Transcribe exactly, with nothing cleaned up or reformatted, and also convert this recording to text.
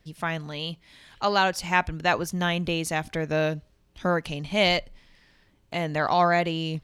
he finally allowed it to happen. But that was nine days after the hurricane hit. And they're already